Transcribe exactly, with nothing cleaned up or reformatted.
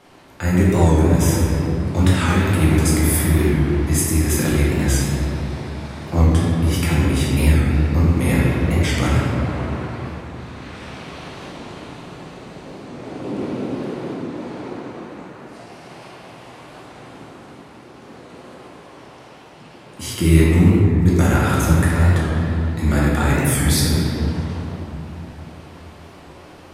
Ein geborgenes und haltgebendes Gefühl ist dieses Erlebnis. Und ich kann mich mehr und mehr entspannen. Ich gehe nun mit meiner Achtsamkeit in meine beiden Füße.